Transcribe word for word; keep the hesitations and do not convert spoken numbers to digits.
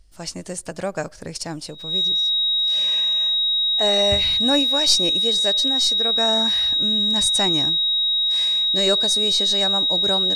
Właśnie to jest ta droga, o której chciałam ci opowiedzieć. E, no i właśnie, i wiesz, zaczyna się droga mm, na scenie. No i okazuje się, że ja mam ogromny